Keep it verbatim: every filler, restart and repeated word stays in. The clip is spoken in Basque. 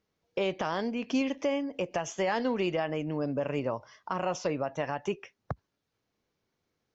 Eta handik irten eta Zeanurira nahi nuen berriro, arrazoi bategatik.